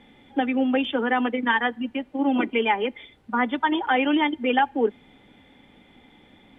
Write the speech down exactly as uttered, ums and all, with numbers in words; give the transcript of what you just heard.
नवी मुंबई शहरामध्ये नाराजगीचे सूर उमटलेले आहेत। भाजपाने ऐरोली आणि बेलापूर